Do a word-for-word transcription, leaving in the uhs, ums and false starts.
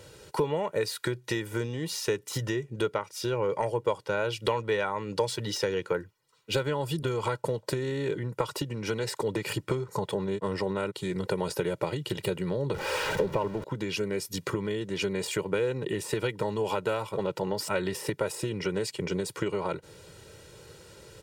Comment est-ce que t'es venue cette idée de partir en reportage dans le Béarn, dans ce lycée agricole ? J'avais envie de raconter une partie d'une jeunesse qu'on décrit peu quand on est un journal qui est notamment installé à Paris, qui est le cas du Monde. On parle beaucoup des jeunesses diplômées, des jeunesses urbaines, et c'est vrai que dans nos radars, on a tendance à laisser passer une jeunesse qui est une jeunesse plus rurale.